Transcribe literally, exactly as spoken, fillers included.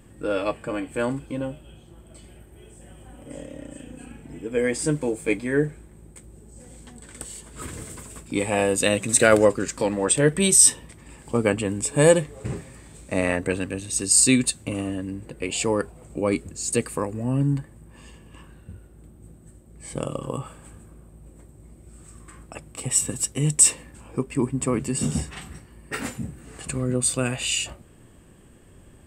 the upcoming film, you know. And a very simple figure. He has Anakin Skywalker's Clone Wars hairpiece, Qui-Gon Jinn's head, and President Business's suit, and a short white stick for a wand. So, I guess that's it. I hope you enjoyed this tutorial slash